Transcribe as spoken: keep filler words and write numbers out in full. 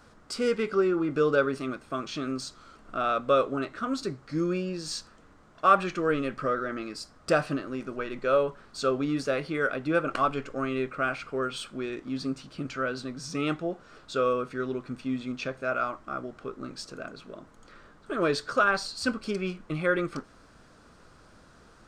Typically, we build everything with functions, uh, but when it comes to G U Is, object-oriented programming is definitely the way to go. So we use that here. I do have an object-oriented crash course with using tkinter as an example. So if you're a little confused, you can check that out. I will put links to that as well. So anyways, class, simple key V, inheriting from